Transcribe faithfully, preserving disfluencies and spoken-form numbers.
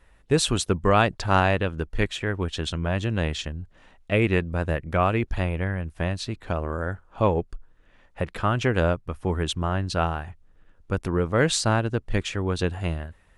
This was the bright tide of the picture which his imagination, aided by that gaudy painter and fancy colorer, Hope, had conjured up before his mind's eye. But the reverse side of the picture was at hand.